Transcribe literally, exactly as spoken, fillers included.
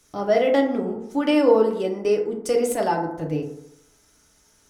ಅವೆರಡನ್ನೂ ಫುಡೇಒಲ್ ಎಂದೇ ಉಚ್ಚರಿಸಲಾಗುತ್ತದೆ.